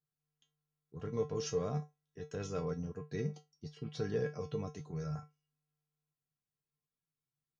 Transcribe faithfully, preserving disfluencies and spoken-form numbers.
Hurrengo pausoa, eta ez dago hain urruti, itzultzaile automatikoa da.